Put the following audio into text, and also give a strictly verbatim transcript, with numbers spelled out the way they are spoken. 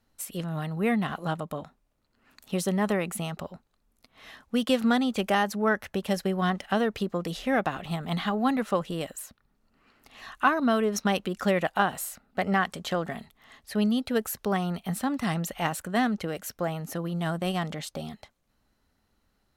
even when we're not lovable. Here's another example. We give money to God's work because we want other people to hear about Him and how wonderful He is. Our motives might be clear to us, but not to children, so we need to explain and sometimes ask them to explain so we know they understand.